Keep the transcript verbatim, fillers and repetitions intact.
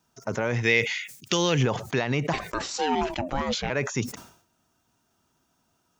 a través de todos los planetas posibles que puedan llegar a existir.